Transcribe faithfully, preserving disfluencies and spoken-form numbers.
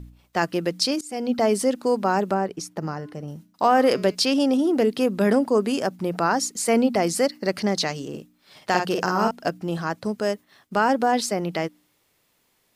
ताकि बच्चे सैनिटाइज़र को बार बार इस्तेमाल करें। और बच्चे ही नहीं बल्कि बड़ों को भी अपने पास सैनिटाइज़र रखना चाहिए ताकि आप अपने हाथों पर बार बार सैनिटाइज